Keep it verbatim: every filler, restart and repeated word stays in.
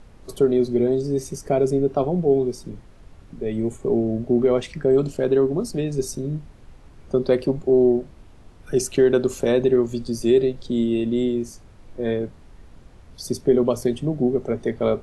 os torneios grandes, esses caras ainda estavam bons, assim. Daí o, o Guga, eu acho que ganhou do Federer algumas vezes, assim. Tanto é que o, o, a esquerda do Federer, eu ouvi dizerem que eles é, se espelhou bastante no Guga para ter aquela